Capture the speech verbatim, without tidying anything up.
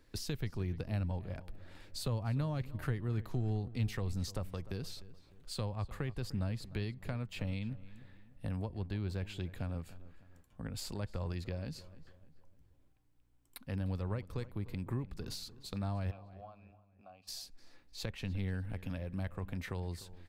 specifically the animal app. So I know I can create really cool intros and stuff like this. So I'll create this nice big kind of chain, and what we'll do is actually kind of, we're going to select all these guys, and then with a right click we can group this. So now I have one nice section here. I can add macro controls,